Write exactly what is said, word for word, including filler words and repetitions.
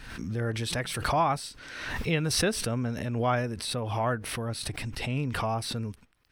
there are just extra costs in the system, and, and why it's so hard for us to contain costs and